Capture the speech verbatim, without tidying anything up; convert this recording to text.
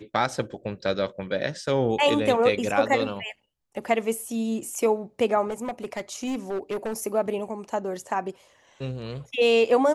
passa pro computador a conversa ou É, ele é então, eu- isso que eu integrado ou quero não? ver. Eu quero ver se, se eu pegar o mesmo aplicativo, eu consigo abrir no computador, sabe? Uhum. Porque eu